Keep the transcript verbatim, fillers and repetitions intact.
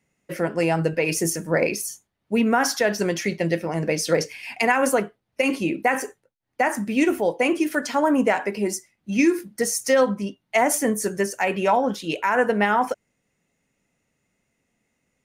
differently on the basis of race. We must judge them and treat them differently on the basis of race. And I was like, thank you. That's, that's beautiful. Thank you for telling me that, because you've distilled the essence of this ideology out of the mouth